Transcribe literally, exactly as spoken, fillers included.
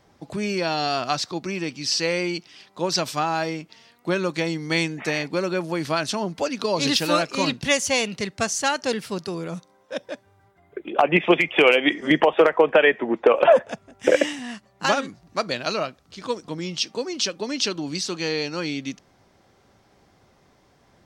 qui a, a scoprire chi sei, cosa fai, quello che hai in mente, quello che vuoi fare, insomma un po' di cose il ce fu- le racconti. Il presente, il passato e il futuro. A disposizione, vi, vi posso raccontare tutto. va, va bene, allora chi com- comincia, comincia, comincia tu, visto che noi di